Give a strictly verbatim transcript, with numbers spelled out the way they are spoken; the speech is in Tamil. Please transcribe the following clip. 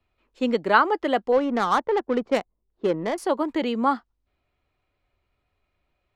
எங்க கிராமத்துல போய் நான் ஆத்துல குளிச்சேன். என்ன சுகம் தெரியுமா?